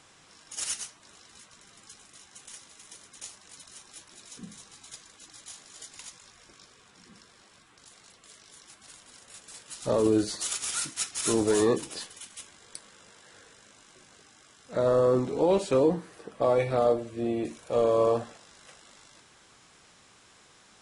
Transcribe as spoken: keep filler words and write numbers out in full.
I was moving it. And also I have the uh,